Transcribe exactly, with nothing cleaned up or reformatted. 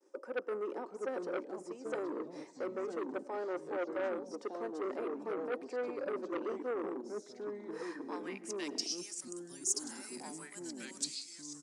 could have been the upset of the season. They booted the final four goals to clinch an eight-point victory over the Eagles. While we expect to hear from the Blues today over the